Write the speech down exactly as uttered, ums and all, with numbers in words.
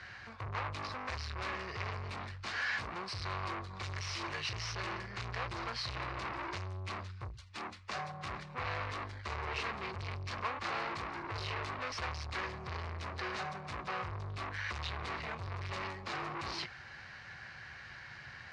Mon sang, s'il agissait d'être sûr. Je médite encore sur les aspects de l'amour. Je n'ai rien trouvé de